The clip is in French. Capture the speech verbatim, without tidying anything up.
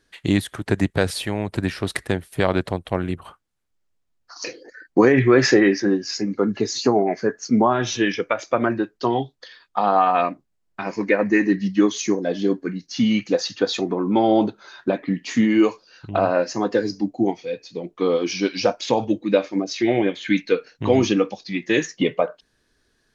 Et est-ce que tu as des passions, tu as des choses que tu aimes faire de ton temps libre? Oui, ouais, c'est, c'est, c'est une bonne question. En fait, moi, je, je passe pas mal de temps à, à regarder des vidéos sur la géopolitique, la situation dans le monde, la culture. Mhm, Euh, ça m'intéresse beaucoup, en fait. Donc, euh, je- j'absorbe beaucoup d'informations et ensuite, quand mhm, j'ai l'opportunité, ce qui est pas